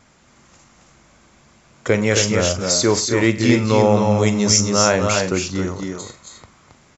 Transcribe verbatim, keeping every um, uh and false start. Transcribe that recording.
Конечно, все впереди, но мы не знаем, что делать.